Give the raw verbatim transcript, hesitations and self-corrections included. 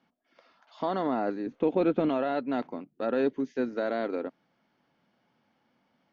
خانم عزیز، تو خودتو ناراحت نکن، برای پوستت ضرر داره.